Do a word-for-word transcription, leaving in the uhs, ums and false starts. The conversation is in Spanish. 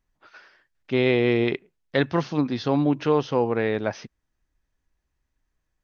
que él profundizó mucho sobre la